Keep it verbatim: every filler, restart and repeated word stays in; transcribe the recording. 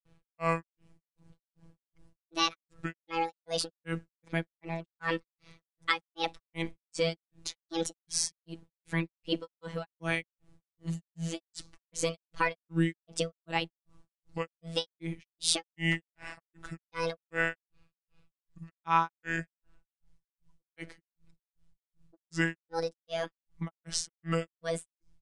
Um, that my relationship with my partner, John, I've made a point to try him to see different people who are like, this person is part of me doing what I do. But they show me how to come down where I, like, was able to do. My son was